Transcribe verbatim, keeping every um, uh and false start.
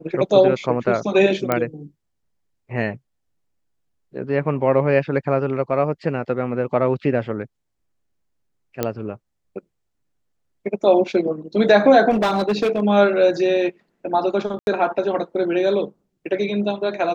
সেটা রোগ তো প্রতিরোধ অবশ্যই ক্ষমতা সুস্থ দেহে সুস্থ বাড়ে। মন। হ্যাঁ, যদি এখন বড় হয়ে আসলে খেলাধুলা করা হচ্ছে না, তবে আমাদের করা উচিত আসলে খেলাধুলা। এটা তো অবশ্যই বলবো। তুমি দেখো এখন বাংলাদেশে তোমার আহ, যে মাদকাসক্তের হারটা যে হঠাৎ করে বেড়ে গেল, এটাকে কিন্তু আমরা খেলা